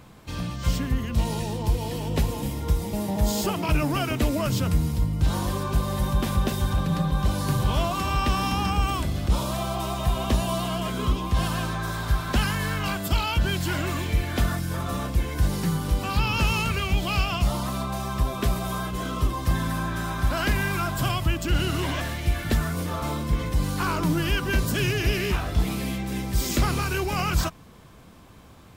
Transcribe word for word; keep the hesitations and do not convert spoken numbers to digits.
Somebody ready to worship.